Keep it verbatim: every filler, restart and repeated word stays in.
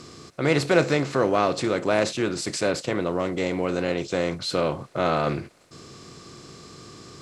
I mean, it's been a thing for a while too. Like last year, the success came in the run game more than anything. So, um,